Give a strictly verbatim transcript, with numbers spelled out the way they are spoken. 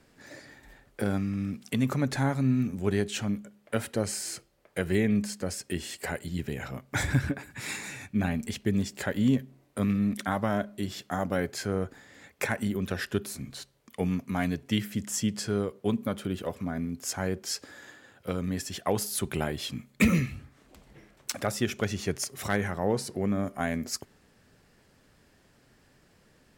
Ähm, in den Kommentaren wurde jetzt schon öfters erwähnt, dass ich K I wäre. Nein, ich bin nicht K I, ähm, aber ich arbeite K I unterstützend, um meine Defizite und natürlich auch meinen zeitmäßig auszugleichen. Das hier spreche ich jetzt frei heraus, ohne ein Skript